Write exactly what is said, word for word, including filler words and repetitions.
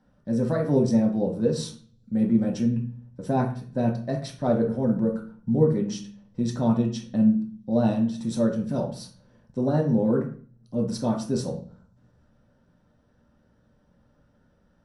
As a frightful example of this may be mentioned the fact that ex-Private Hornibrook mortgaged his cottage and land to Sergeant Phelps, the landlord of the Scotch Thistle.